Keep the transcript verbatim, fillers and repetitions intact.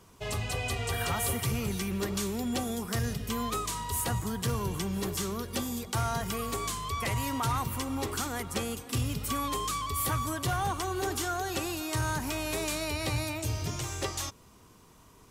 खास खेली मनु मूं गलतियों सब ॾोह मुंहिंजो ई आहे करे माफ़ मूंखां जेकी थियूं सब ॾोह मुंहिंजो ई आहे।